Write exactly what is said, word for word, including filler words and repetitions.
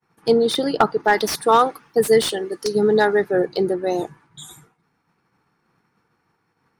Initially occupied a strong position with the Yamuna River in the rear.